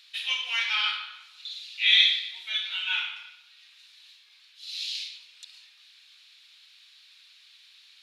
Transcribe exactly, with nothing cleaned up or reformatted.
Jusqu'au point A et vous faites un arc.